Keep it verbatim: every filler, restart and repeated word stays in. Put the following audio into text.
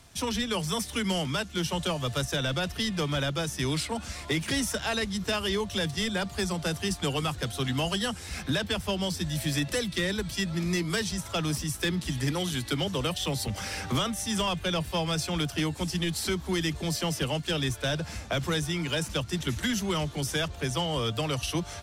changer leurs instruments. Matt, le chanteur, va passer à la batterie, Dom à la basse et au chant, et Chris à la guitare et au clavier. La présentatrice ne remarque absolument rien. La performance est diffusée telle qu'elle, pied de nez magistral au système qu'ils dénoncent justement dans leurs chansons. vingt-six ans après leur formation, le trio continue de secouer les consciences et remplir les stades. Uprising reste leur titre le plus joué en concert, présent dans leur show.